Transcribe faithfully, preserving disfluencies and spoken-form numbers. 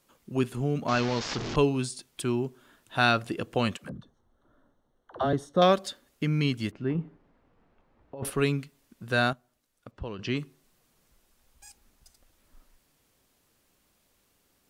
with whom I was supposed to have the appointment. I start immediately offering the apology.